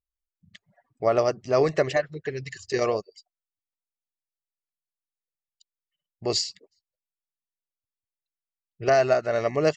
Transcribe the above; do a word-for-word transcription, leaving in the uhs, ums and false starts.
ولو هد... لو انت مش عارف ممكن اديك اختيارات. بص، لا لا، ده انا لما اقول لك